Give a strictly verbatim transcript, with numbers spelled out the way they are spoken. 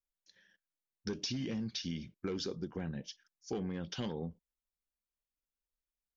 The T N T blows up the granite, forming a tunnel.